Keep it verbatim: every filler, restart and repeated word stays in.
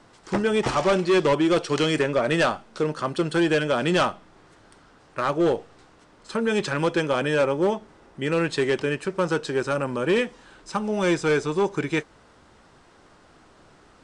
분명히 답안지의 너비가 조정이 된 거 아니냐, 그럼 감점 처리되는 거 아니냐 라고 설명이 잘못된 거 아니냐라고 민원을 제기했더니 출판사 측에서 하는 말이 상공회의소에서도 그렇게